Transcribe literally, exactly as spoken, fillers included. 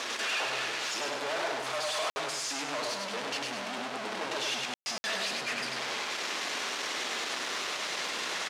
Sein Werk umfasst vor allem Szenen aus dem ländlichen Leben mit unterschiedlichen Techniken.